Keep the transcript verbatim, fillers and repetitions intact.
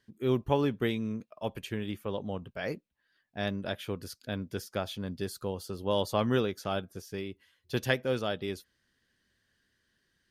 it would probably bring opportunity for a lot more debate and actual dis- and discussion and discourse as well. So I'm really excited to see, to take those ideas